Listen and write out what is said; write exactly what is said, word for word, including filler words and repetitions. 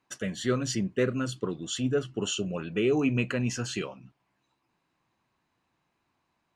tensiones internas producidas por su moldeo y mecanización.